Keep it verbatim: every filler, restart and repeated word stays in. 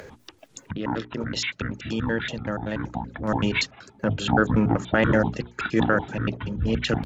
The alchemist appears in a red bonnet, observing the fire that purified the metal